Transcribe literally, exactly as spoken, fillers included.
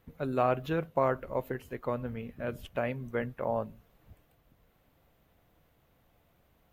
a larger part of its economy as time went on.